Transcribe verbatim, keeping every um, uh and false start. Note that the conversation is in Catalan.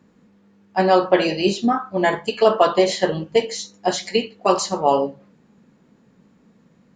En el periodisme, un article pot ésser un text escrit qualsevol.